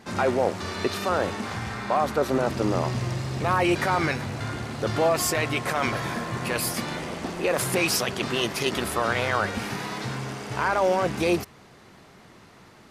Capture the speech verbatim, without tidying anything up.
I won't. It's fine. Boss doesn't have to know. Nah, you're coming. The boss said you're coming. Just, you got a face like you're being taken for an airing. I don't want Gates